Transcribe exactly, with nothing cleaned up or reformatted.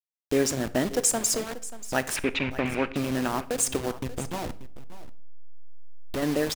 there's an event of some sort, like switching from working in an office to working from home. Then there's